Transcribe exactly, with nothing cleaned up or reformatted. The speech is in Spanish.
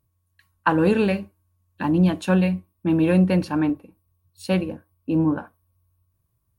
Al oírle, la Niña Chole me miró intensamente, seria y muda.